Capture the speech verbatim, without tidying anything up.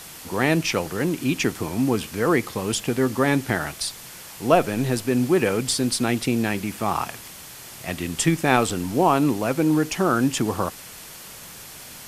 grandchildren, each of whom was very close to their grandparents. Levin has been widowed since nineteen ninety-five. And in two thousand one, Levin returned to her